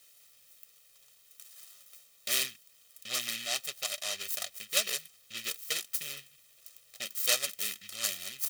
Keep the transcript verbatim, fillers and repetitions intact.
And when we multiply all this out together, we get thirteen point seven eight grams